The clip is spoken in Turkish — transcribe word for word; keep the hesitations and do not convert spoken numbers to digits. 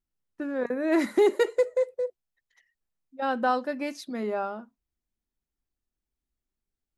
Değil mi? Değil mi? Ya dalga geçme ya.